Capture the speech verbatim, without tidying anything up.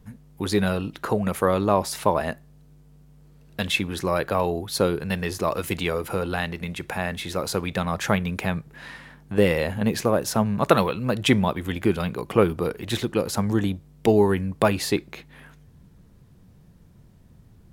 was in her corner for her last fight, and she was like, oh, so, and then there's like a video of her landing in Japan. She's like, so we done our training camp there, and it's like some, I don't know, gym might be really good, I ain't got a clue, but it just looked like some really boring, basic